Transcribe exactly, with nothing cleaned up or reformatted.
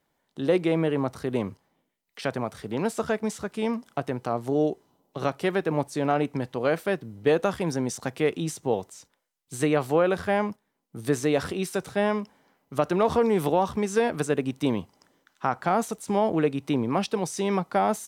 לגיימרים מתחילים. כשאתם מתחילים לשחק משחקים, אתם תעברו רכבת אמוציונלית מטורפת, בטח אם זה משחקי אי-ספורטס. זה יבוא אליכם, וזה יכעיס אתכם, ואתם לא יכולים לברוח מזה, וזה לגיטימי. הכעס עצמו הוא לגיטימי. מה שאתם עושים עם הכעס,